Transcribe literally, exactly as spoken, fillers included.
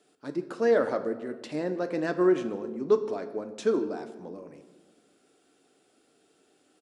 I declare, Hubbard, you're tanned like an aboriginal, and you look like one too, laughed Maloney.